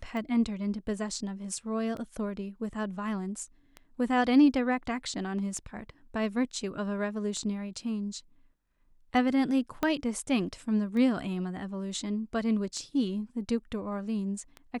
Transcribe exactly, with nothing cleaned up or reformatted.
had entered into possession of his royal authority without violence, without any direct action on his part, by virtue of a revolutionary change, evidently quite distinct from the real aim of the evolution, but in which he, the Duc d'Orléans,